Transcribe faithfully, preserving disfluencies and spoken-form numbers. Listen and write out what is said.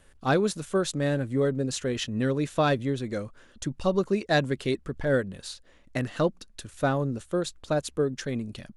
I was the first man of your administration nearly five years ago to publicly advocate preparedness and helped to found the first Plattsburgh training camp.